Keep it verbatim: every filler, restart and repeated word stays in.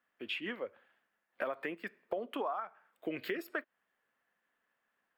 efetiva, ela tem que pontuar com que expectativa